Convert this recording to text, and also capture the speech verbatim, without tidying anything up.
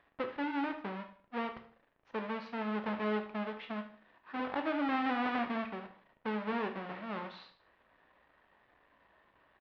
but found nothing, yet, said Lucian with a vague conviction, however the man and woman entered, they were in the house.